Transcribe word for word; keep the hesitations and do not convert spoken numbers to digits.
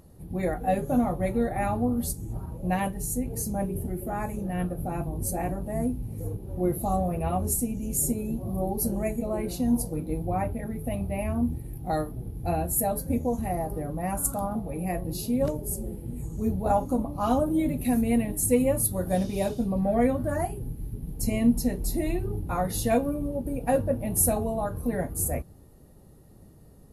We are open our regular hours, nine to six, Monday through Friday, nine to five on Saturday. We're following all the C D C rules and regulations. We do wipe everything down. Our uh, salespeople have their masks on. We have the shields. We welcome all of you to come in and see us. We're going to be open Memorial Day, ten to two. Our showroom will be open, and so will our clearance section.